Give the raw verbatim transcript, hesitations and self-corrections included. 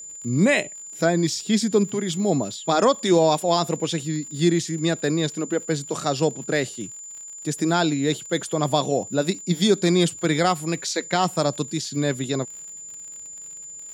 Ναι, θα ενισχύσει τον τουρισμό μας. Παρότι ο, ο άνθρωπος έχει γυρίσει μια ταινία στην οποία παίζει το χαζό που τρέχει και στην άλλη έχει παίξει το ναυαγό. Δηλαδή, οι δύο ταινίες που περιγράφουν ξεκάθαρα το τι συνέβη για να